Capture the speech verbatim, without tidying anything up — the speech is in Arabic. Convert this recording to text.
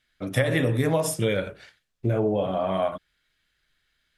متهيألي لو جه مصر، لو